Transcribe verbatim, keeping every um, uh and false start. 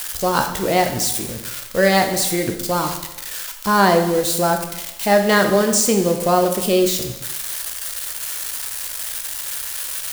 plot to atmosphere, or atmosphere to plot. I, worse luck, have not one single qualification.